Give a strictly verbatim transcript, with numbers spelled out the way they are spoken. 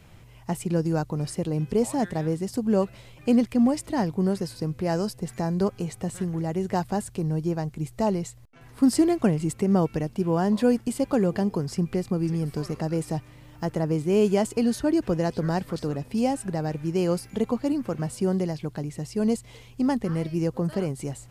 Así lo dio a conocer la empresa a través de su blog, en el que muestra a algunos de sus empleados testando estas singulares gafas que no llevan cristales. Funcionan con el sistema operativo Android y se colocan con simples movimientos de cabeza. A través de ellas, el usuario podrá tomar fotografías, grabar videos, recoger información de las localizaciones y mantener videoconferencias.